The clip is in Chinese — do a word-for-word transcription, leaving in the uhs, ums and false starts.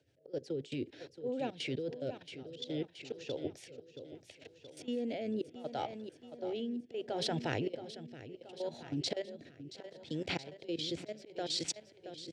恶作剧，都让许多的老师束手无策。C N N 也报道，抖音被告上法院，说谎称平台对十三岁到十七岁到十